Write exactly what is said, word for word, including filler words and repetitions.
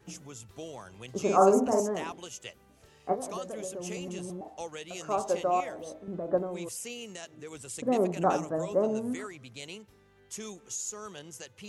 was born when Jesus established it. It's gone through some changes already in these ten years. We've seen that there was a significant amount of growth in the very beginning, two sermons that Peter